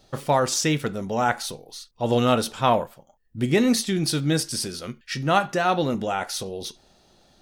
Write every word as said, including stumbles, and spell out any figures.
are far safer than black souls, although not as powerful. Beginning students of mysticism should not dabble in black souls